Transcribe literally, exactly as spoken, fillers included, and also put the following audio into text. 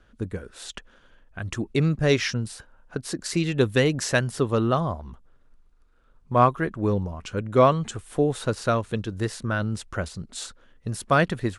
the ghost, and to impatience had succeeded a vague sense of alarm. Margaret Wilmot had gone to force herself into this man's presence, in spite of his